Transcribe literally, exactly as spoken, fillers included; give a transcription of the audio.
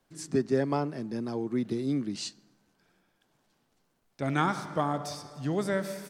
It's the German and then I will read the English. Danach bat Josef